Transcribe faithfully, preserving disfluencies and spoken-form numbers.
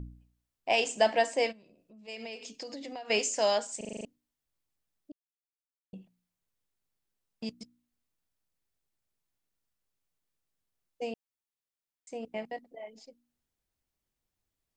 É isso, dá pra você ver meio que tudo de uma vez só, assim. Sim, sim, é verdade.